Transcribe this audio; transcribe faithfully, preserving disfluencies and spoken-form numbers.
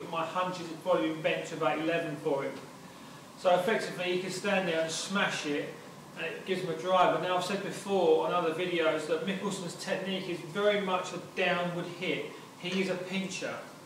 My hunch is it's probably been bent to about eleven for him. So effectively he can stand there and smash it and it gives him a driver. Now I've said before on other videos that Mickelson's technique is very much a downward hit. He is a pincher.